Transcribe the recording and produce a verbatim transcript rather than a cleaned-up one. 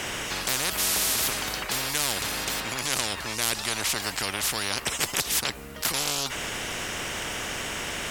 No, no, not gonna sugarcoat it for you. It's a cold